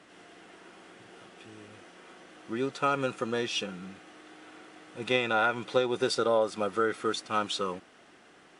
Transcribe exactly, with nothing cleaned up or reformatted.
Real-time information. Again, I haven't played with this at all. It's my very first time, so